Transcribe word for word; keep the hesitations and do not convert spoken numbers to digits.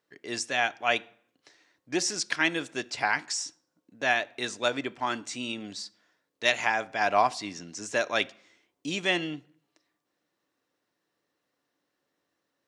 is that, like, this is kind of the tax that is levied upon teams that have bad off seasons. Is that, like, even